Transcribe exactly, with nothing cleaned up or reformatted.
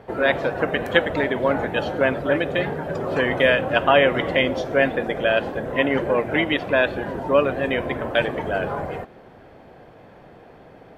Cracks are typically the ones that are strength limiting, so you get a higher retained strength in the glass than any of our previous glasses as well as any of the competitive glasses.